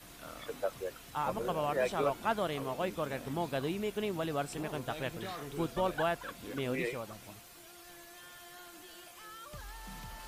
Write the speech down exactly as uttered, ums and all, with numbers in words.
Amo kababarda shaloqa داریم آقای کارگر که ما گدایی میکنیم ولی ورزش میکنیم تفریح کنیم. فوتبال باید معیاری شود.